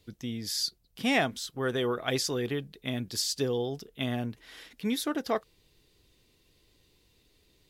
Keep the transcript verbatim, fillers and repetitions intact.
with these camps where they were isolated and distilled. And can you sort of talk